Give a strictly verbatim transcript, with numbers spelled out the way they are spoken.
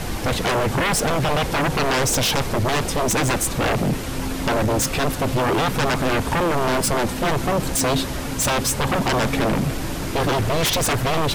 Durch eine groß angelegte Europameisterschaft mit mehr Teams ersetzt werden. Allerdings kämpfte die UEFA nach ihrer Gründung neunzehnhundertvierundfünfzig selbst noch um Anerkennung. Ihre Idee stieß auf wenig